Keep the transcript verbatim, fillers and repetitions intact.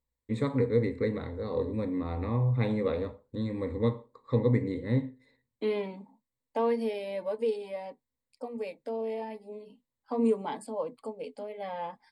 kiểm soát được cái việc lên mạng xã hội của mình mà nó hay như vậy không, nhưng mình không có không có bị nghiện ấy. Ừ. Tôi thì bởi vì à, công việc tôi à, không dùng mạng xã hội, công việc tôi là